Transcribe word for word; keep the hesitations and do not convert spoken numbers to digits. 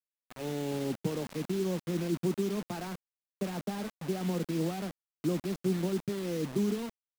o por objetivos en el futuro para tratar de amortiguar lo que es un golpe duro